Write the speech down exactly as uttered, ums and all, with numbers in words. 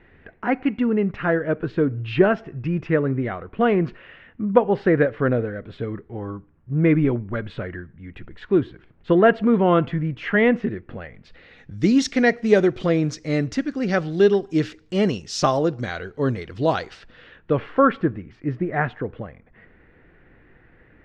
I could do an entire episode just detailing the Outer Planes, but we'll save that for another episode, or maybe a website or YouTube exclusive. So let's move on to the transitive planes. These connect the other planes and typically have little, if any, solid matter or native life. The first of these is the astral plane.